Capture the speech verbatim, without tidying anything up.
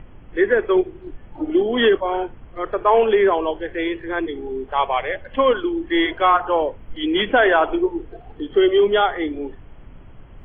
လေးဆယ်သုံးလူဦးရေပေါင်းတစ်သောင်းလေးထောင်လောက်ကစရေးစခန်းတွေကိုထားပါတယ်အချို့လူတွေကတော့ဒီနီးစပ်ရာသူတို့ဒီဆွေမျိုးများအိမ်ကို